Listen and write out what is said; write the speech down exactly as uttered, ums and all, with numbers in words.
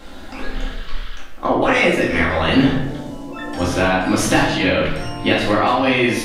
Oh, what is it, Marilyn? What's that? Mustachioed. Yes, we're always